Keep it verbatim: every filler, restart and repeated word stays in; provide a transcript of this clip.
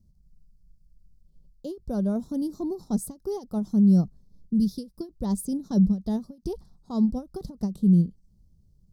এই প্ৰদৰ্শনীসমূহ সঁচাকৈ আকৰ্ষণীয়, বিশেষকৈ প্ৰাচীন সভ্যতাৰ সৈতে সম্পৰ্ক থকাখিনি।